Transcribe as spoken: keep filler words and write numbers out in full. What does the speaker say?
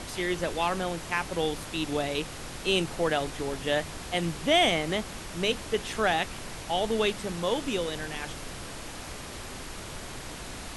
Series at Watermelon Capital Speedway in Cordell, Georgia, and then make the trek all the way to Mobile International